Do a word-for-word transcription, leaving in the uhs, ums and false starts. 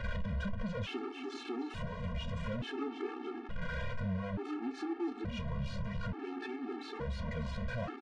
Search for stolen firearms defense and abandoned. With reasonable discharge, they could maintain themselves against attack.